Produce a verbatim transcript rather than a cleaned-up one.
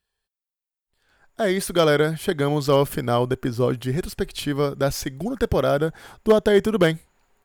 É isso, galera. Chegamos ao final do episódio de retrospectiva da segunda temporada do Até Aí Tudo Bem.